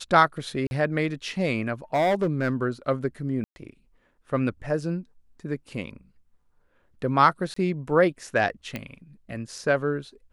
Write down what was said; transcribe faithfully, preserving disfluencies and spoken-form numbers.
aristocracy had made a chain of all the members of the community, from the peasant to the king. Democracy breaks that chain and severs